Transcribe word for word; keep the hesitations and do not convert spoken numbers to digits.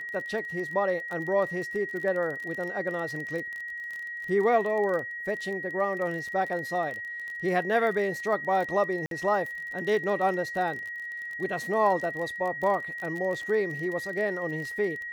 that checked his body and brought his teeth together with an agonizing click. He whirled over, fetching the ground on his back and side. He had never been struck by a club in his life and did not understand. With a snarl that was bark and more scream, he was again on his feet,